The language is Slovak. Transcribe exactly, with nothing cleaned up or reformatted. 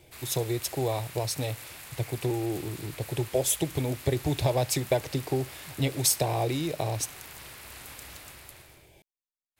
sovietsku a vlastne takú tú, takú tú postupnú pripútavaciu taktiku neustáli a